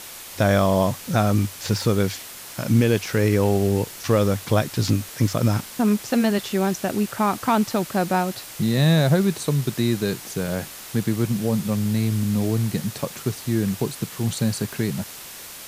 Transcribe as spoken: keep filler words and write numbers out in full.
They are um, for sort of uh, military or for other collectors and things like that. Some some military ones that we can't can't talk about. Yeah, how would somebody that uh, maybe wouldn't want their name known get in touch with you, and what's the process of creating a